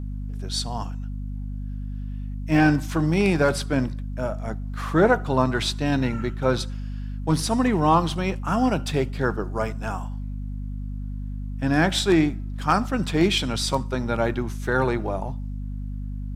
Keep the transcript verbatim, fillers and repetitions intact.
this on. And for me, that's been a, a critical understanding, because when somebody wrongs me, I want to take care of it right now. And actually, confrontation is something that I do fairly well.